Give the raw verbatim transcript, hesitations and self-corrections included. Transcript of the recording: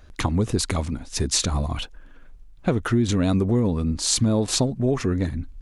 "Come with us, Governor," said Starlight. "Have a cruise around the world and smell salt water again."